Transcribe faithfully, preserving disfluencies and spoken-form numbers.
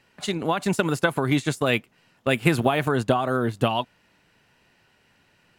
Watching, watching some of the stuff where he's just like, like his wife or his daughter or his dog